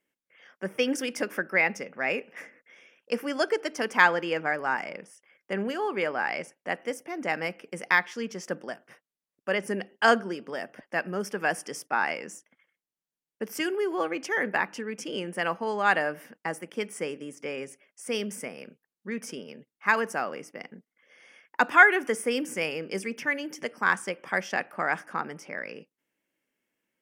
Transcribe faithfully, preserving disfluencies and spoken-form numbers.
The things we took for granted, right? If we look at the totality of our lives, then we will realize that this pandemic is actually just a blip. But it's an ugly blip that most of us despise. But soon we will return back to routines and a whole lot of, as the kids say these days, same, same, routine, how it's always been. A part of the same, same is returning to the classic Parshat Korach commentary.